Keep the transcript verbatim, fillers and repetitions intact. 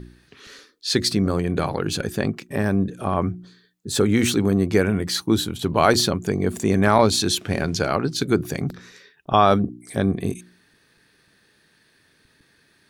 sixty million dollars, I think. And um, so usually when you get an exclusive to buy something, if the analysis pans out, it's a good thing. Um, and he,